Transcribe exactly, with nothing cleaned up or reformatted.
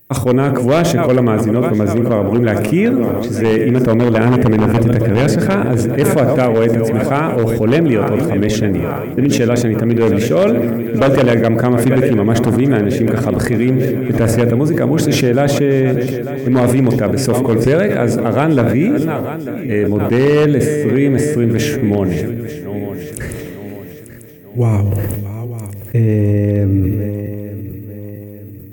אחרונה קבועה שכל המאזינות והמאזינים כבר אמורים להכיר, שזה אם אתה אומר לאן אתה מנווט את הקריירה שלך, אז איפה אתה רואה את עצמך או חולם להיות עוד חמש שנים? זו מין שאלה שאני תמיד אוהב לשאול, קיבלתי עליה גם כמה פידבקים ממש טובים מאנשים ככה בכירים בתעשיית המוזיקה, אמרו שזו שאלה שהם אוהבים אותה בסוף כל פרק, אז ערן לוי, מודל עשרים עשרים ושמונה. וואו.